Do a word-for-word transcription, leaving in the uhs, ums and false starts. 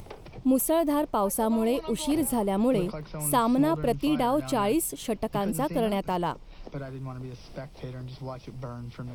मुसळधार पावसामुळे उशीर झाल्यामुळे सामना प्रति डाव चाळीस षटकांचा करण्यात आला.